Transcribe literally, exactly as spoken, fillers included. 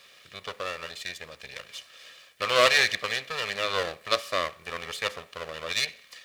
Instituto para el Análisis de Materiales. La nueva área de equipamiento, denominado Plaza de la Universidad Autónoma de Madrid,